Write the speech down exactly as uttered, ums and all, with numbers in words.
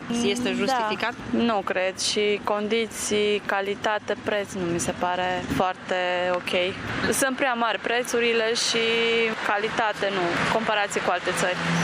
Este justificat? Da, nu cred și condiții, calitate, preț nu mi se pare foarte ok. Sunt prea mari prețurile și calitate nu, comparație cu alte țări.